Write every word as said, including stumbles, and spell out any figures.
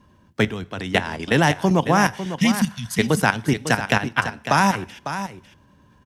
ไปโดยปริยายหลายๆคนบอกว่าให้ฝึกเสียงภาษาอังกฤษจากการอ่านป้าย